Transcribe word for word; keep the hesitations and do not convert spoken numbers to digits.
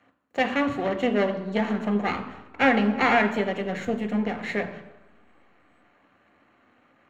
在哈佛这个也很疯狂，二零二二届的这个数据中表示，